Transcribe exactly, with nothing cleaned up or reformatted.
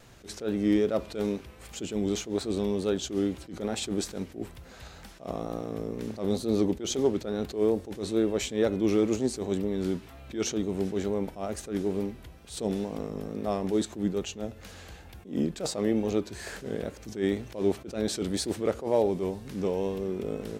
Ekstraligi raptem w przeciągu zeszłego sezonu zaliczyły kilkanaście występów. Nawiązując do tego pierwszego pytania, to pokazuje właśnie, jak duże różnice choćby między pierwszoligowym poziomem a ekstraligowym są na boisku widoczne. I czasami może tych, jak tutaj padło w pytaniu, serwisów brakowało do, do